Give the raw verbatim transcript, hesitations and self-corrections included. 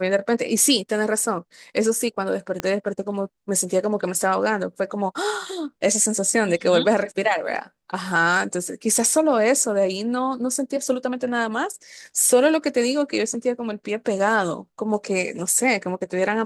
Fue de repente. Y sí, tienes razón. Eso sí, cuando desperté, desperté como, me sentía como que me estaba ahogando. Fue como ¡ah! Esa sensación de que Ujú. vuelves a respirar, ¿verdad? Ajá, entonces quizás solo eso, de ahí no, no sentí absolutamente nada más. Solo lo que te digo, que yo sentía como el pie pegado, como que, no sé, como que te hubieran